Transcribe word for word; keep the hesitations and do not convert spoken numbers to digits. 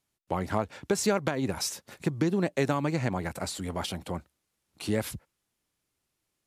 با این حال بسیار بعید است که بدون ادامه حمایت از سوی واشنگتن کیف